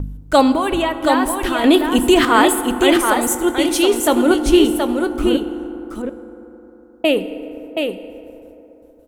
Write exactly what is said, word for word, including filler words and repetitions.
कंबोडियाचा स्थानिक इतिहास आणि संस्कृतीची समृद्धी समृद्धी